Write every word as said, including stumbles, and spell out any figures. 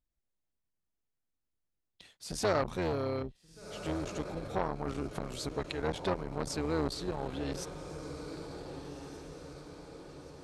C'est ça, après, euh, je te, je te comprends, hein, moi je, enfin, je sais pas quel âge t'as, mais moi c'est vrai aussi, en vieillissant,